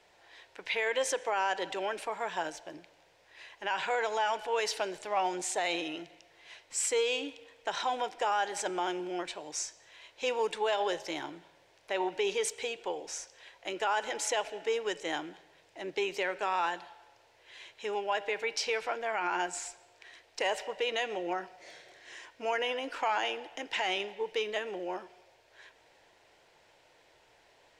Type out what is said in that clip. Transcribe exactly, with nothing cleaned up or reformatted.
prepared as a bride adorned for her husband. And I heard a loud voice from the throne saying, "See, the home of God is among mortals. He will dwell with them. They will be his peoples, and God himself will be with them and be their God. He will wipe every tear from their eyes. Death will be no more. Mourning and crying and pain will be no more.